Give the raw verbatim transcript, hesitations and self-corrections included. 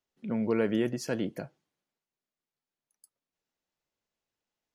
Lungo le vie di salita.